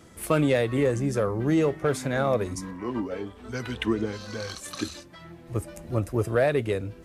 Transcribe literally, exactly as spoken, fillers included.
funny ideas. These are real personalities. Oh, I love it when I'm nasty. With, with, with Ratigan,